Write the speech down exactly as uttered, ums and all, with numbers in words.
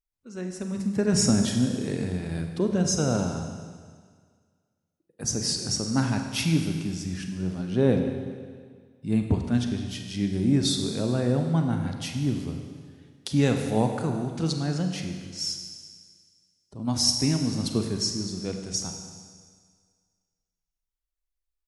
Pois é, isso é muito interessante, né? É, toda essa, essa, essa narrativa que existe no Evangelho, e é importante que a gente diga isso, ela é uma narrativa que evoca outras mais antigas. Então nós temos nas profecias do Velho Testamento